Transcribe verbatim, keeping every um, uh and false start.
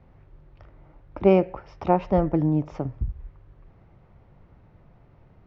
крейг страшная больница